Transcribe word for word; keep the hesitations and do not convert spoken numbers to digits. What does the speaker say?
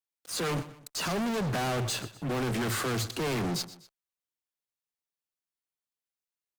So tell me about one of your first games.